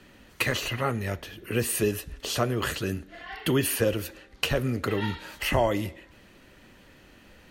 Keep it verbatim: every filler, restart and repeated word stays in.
Cellraniad, Ruffydd, Llanuwchlyn, Dwyffurf, Cefngrwm, Rhoi.